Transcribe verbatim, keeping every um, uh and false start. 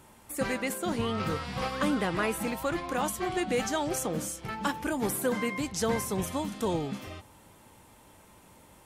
Seu bebê sorrindo, ainda mais se ele for o próximo bebê Johnson's. A promoção Bebê Johnson's voltou.